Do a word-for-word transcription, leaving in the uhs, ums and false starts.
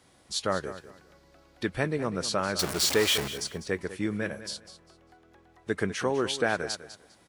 started. Depending on the size of the station, this can take a few minutes. The controller status